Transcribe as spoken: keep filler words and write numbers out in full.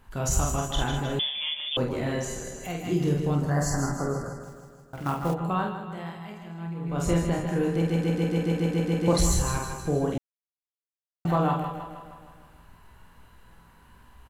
a szabadságra, hogy ez egy időpontra eszenek a napokkal, de egyre nagyobb az érdeklődés országból. Valami